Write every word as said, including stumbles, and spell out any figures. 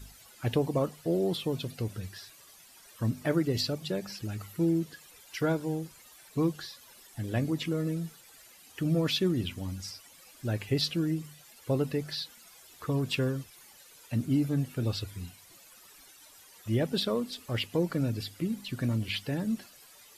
I talk about all sorts of topics, from everyday subjects like food, travel, books, and language learning, to more serious ones like history, politics, culture, and even philosophy. The episodes are spoken at a speed you can understand